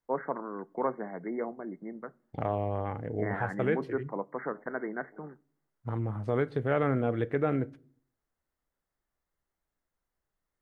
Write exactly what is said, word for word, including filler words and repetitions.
ستاشر كرة ذهبية هما الاتنين بس. اه، وما يعني حصلتش لمدة دي. تلتاشر سنة بينافسوا. ما حصلتش فعلا ان قبل كده ان